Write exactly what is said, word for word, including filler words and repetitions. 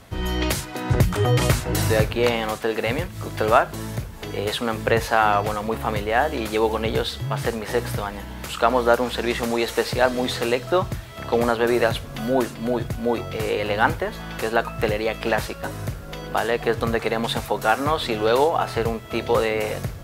Estoy aquí en Hotel Gremium, Cóctel Bar. Es una empresa bueno, muy familiar y llevo con ellos, va a ser mi sexto año. Buscamos dar un servicio muy especial, muy selecto, con unas bebidas muy, muy, muy eh, elegantes, que es la coctelería clásica, ¿vale? Que es donde queremos enfocarnos y luego hacer un tipo de